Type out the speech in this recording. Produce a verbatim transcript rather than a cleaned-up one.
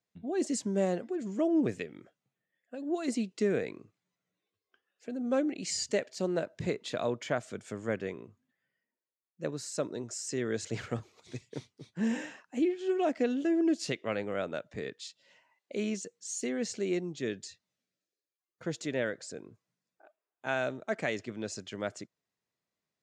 What is this man? What's wrong with him? Like, what is he doing? From the moment he stepped on that pitch at Old Trafford for Reading, there was something seriously wrong with him. He was like a lunatic running around that pitch. He's seriously injured Christian Eriksen. Um, okay, he's given us a dramatic